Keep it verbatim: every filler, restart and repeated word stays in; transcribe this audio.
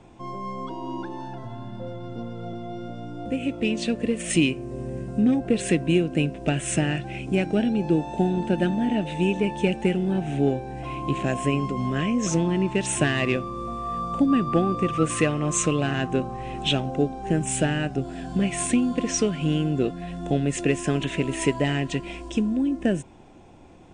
De repente eu cresci. Mal percebi o tempo passar e agora me dou conta da maravilha que é ter um avô e fazendo mais um aniversário. Como é bom ter você ao nosso lado, já um pouco cansado, mas sempre sorrindo, com uma expressão de felicidade que muitas